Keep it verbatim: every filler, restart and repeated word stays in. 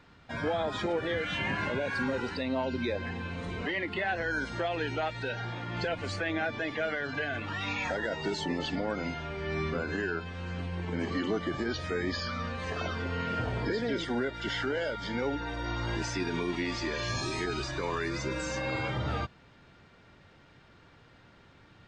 Wild short hairs, well, that's another thing altogether. Being a cat herder is probably about the toughest thing I think I've ever done. I got this one this morning, right here, and if you look at his face, it's just ripped to shreds, you know. You see the movies, you, you hear the stories, it's